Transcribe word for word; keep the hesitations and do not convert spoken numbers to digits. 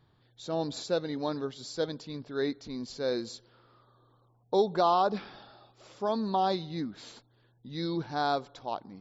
Psalm seventy-one, verses seventeen through eighteen says, O God, from my youth you have taught me.